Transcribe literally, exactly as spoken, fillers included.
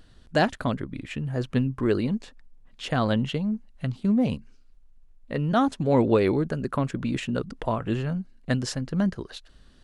That contribution has been brilliant, challenging, and humane, and not more wayward than the contribution of the partisan and the sentimentalist.